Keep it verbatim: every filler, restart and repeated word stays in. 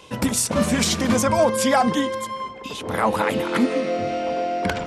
Diesen Fisch, den es im Ozean gibt. Ich brauche eine Angel.